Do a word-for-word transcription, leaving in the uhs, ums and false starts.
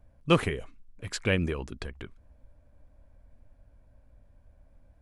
"Look here," exclaimed the old detective.